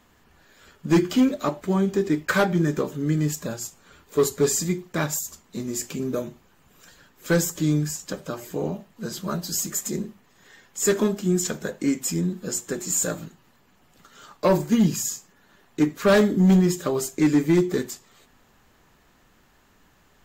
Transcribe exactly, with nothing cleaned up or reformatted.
The king appointed a cabinet of ministers for specific tasks in his kingdom. First Kings chapter four, verse one to sixteen. Second Kings chapter eighteen, verse thirty-seven. Of these, a prime minister was elevated